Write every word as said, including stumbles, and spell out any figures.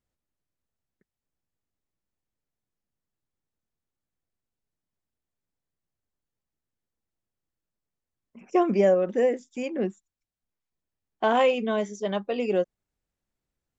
Cambiador de destinos. Ay, no, eso suena peligroso.